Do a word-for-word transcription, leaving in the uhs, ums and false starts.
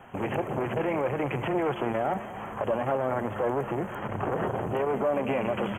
We're, we're hitting, we're hitting continuously now. I don't know how long I can stay with you. There we've gone again. That was